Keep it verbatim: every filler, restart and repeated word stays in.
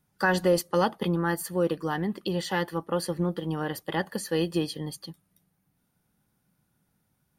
Каждая из палат принимает свой регламент и решает вопросы внутреннего распорядка своей деятельности.